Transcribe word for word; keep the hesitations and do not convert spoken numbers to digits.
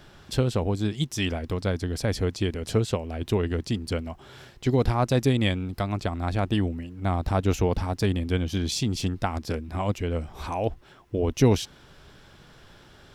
车手或是一直以来都在这个赛车界的车手来做一个竞争哦。结果他在这一年刚刚讲拿下第五名，那他就说他这一年真的是信心大增，然后觉得好，我就是